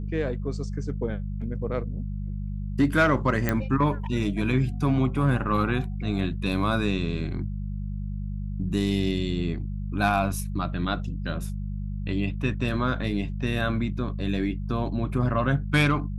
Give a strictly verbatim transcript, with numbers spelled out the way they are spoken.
que hay cosas que se pueden mejorar, ¿no? Sí, claro, por ejemplo, eh, yo le he visto muchos errores en el tema de, de las matemáticas. En este tema, en este ámbito, eh, le he visto muchos errores, pero